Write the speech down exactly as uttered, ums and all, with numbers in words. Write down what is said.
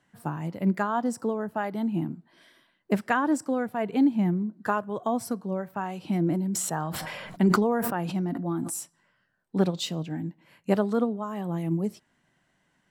and God is glorified in him. If God is glorified in him, God will also glorify him in himself and glorify him at once. Little children, yet a little while I am with you.